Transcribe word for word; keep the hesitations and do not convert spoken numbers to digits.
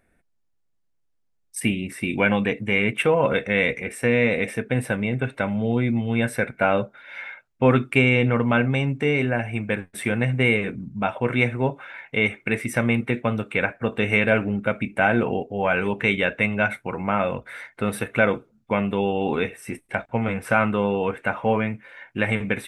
Sí, sí, bueno, de, de hecho, eh, eh, ese, ese pensamiento está muy, muy acertado porque normalmente las inversiones de bajo riesgo es precisamente cuando quieras proteger algún capital o, o algo que ya tengas formado. Entonces, claro, cuando eh, si estás comenzando o estás joven, las inversiones